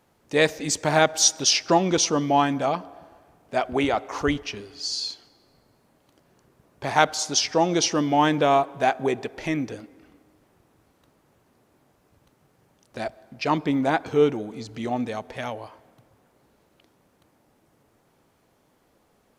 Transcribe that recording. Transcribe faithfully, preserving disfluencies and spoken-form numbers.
Death is perhaps the strongest reminder that we are creatures. Perhaps the strongest reminder that we're dependent. That jumping that hurdle is beyond our power.